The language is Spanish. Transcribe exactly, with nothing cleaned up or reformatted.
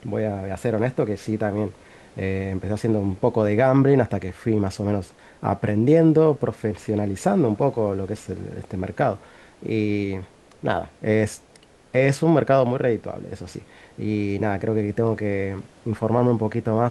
Voy a, voy a ser honesto que sí también. Eh, empecé haciendo un poco de gambling hasta que fui más o menos aprendiendo, profesionalizando un poco lo que es el- este mercado. Y nada, es, es un mercado muy redituable, eso sí. Y nada, creo que tengo que informarme un poquito más